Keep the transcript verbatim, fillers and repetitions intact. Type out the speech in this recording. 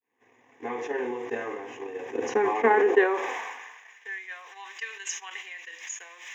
Now I'm trying to look down, actually. That's what I'm trying to do. There you go. Well, I'm doing this one-handed, so...